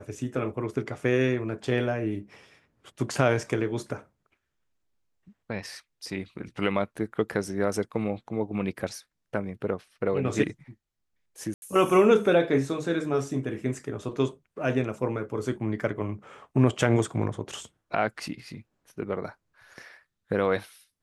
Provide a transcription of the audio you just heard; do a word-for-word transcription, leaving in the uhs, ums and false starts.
cafecito, a lo mejor gusta el café, una chela y pues, tú sabes que le gusta. Pues sí, el problema te- creo que así va a ser como, como comunicarse también, pero, pero bueno, Bueno, sí. sí, sí, Bueno, pero uno espera que si son seres más inteligentes que nosotros, hayan la forma de poderse comunicar con unos changos como nosotros. ah, sí, sí, es verdad. Pero bueno.